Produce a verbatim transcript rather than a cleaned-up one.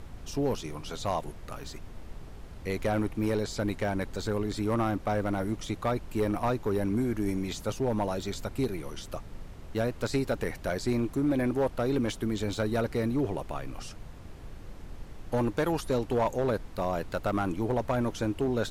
suosion se saavuttaisi. Ei käynyt mielessänikään, että se olisi jonain päivänä yksi kaikkien aikojen myydyimmistä suomalaisista kirjoista, ja että siitä tehtäisiin kymmenen vuotta ilmestymisensä jälkeen juhlapainos. On perusteltua olettaa, että tämän juhlapainoksen tullessa